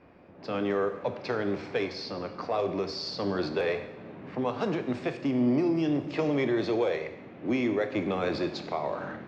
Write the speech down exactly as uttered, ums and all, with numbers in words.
It's on your upturned face on a cloudless summer's day. From one hundred fifty million kilometers away, we recognize its power.